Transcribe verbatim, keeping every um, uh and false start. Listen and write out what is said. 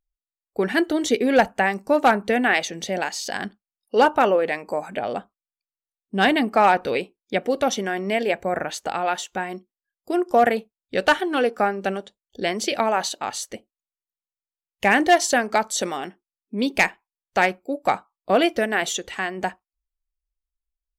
Kun hän tunsi yllättäen kovan tönäisyn selässään, lapaluiden kohdalla, nainen kaatui ja putosi noin neljä porrasta alaspäin, kun kori, jota hän oli kantanut, lensi alas asti. Kääntyessään katsomaan, mikä tai kuka oli tönäissyt häntä,